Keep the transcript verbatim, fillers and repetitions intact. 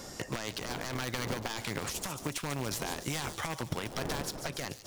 Like, am I going to go back and go, fuck, which one was that? Yeah, probably. But that's, again,